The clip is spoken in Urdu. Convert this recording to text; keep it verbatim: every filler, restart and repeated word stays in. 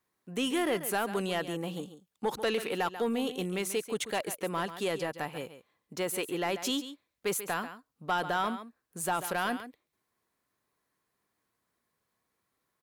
دیگر اجزاء بنیادی نہیں، مختلف علاقوں میں ان میں سے کچھ کا استعمال کیا جاتا ہے، جیسے الائچی، پستہ، بادام، زعفران،